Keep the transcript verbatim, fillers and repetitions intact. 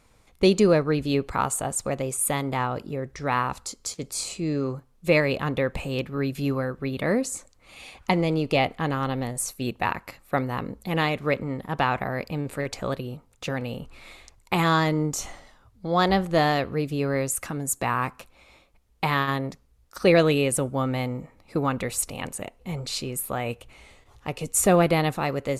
They do a review process where they send out your draft to two very underpaid reviewer readers, and then you get anonymous feedback from them. And I had written about our infertility journey, and one of the reviewers comes back and clearly is a woman who understands it. And she's like, I could so identify with this